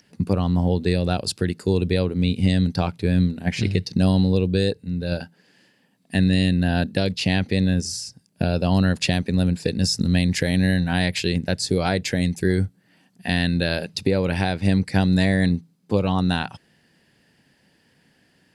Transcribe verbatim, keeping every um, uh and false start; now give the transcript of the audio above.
and put on the whole deal. That was pretty cool to be able to meet him and talk to him and actually mm-hmm. get to know him a little bit. And uh, and then uh, Doug Champion is uh, the owner of Champion Living Fitness and the main trainer. And I actually, that's who I trained through. And uh, to be able to have him come there and put on that